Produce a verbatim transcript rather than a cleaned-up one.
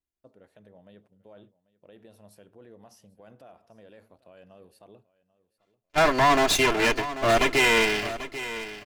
pero es gente como medio puntual. Por ahí pienso, no sé, el público más cincuenta está medio lejos todavía, ¿no? De usarlo. Claro, no, no, sí, olvídate. La verdad que,